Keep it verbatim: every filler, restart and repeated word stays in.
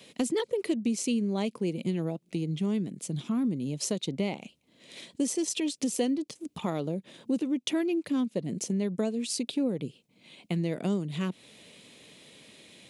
as nothing could be seen likely to interrupt the enjoyments and harmony of such a day. The sisters descended to the parlor with a returning confidence in their brother's security and their own happiness.